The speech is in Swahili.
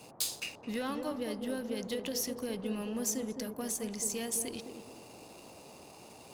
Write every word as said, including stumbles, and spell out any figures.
Viwango vya jua vya joto siku ya Jumamosi vitakuwa selisiasi